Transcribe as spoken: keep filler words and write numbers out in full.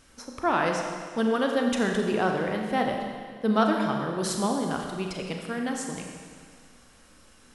Surprise when one of them turned to the other and fed it. The mother hummer was small enough to be taken for a nestling.